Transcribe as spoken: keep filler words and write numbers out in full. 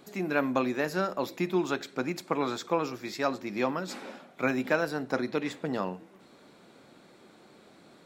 Tindran validesa els títols expedits per les escoles oficials d'idiomes radicades en territori espanyol.